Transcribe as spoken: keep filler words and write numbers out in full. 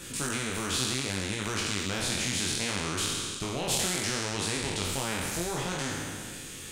Harvard University and the University of Massachusetts Amherst, the Wall Street Journal was able to find four hundred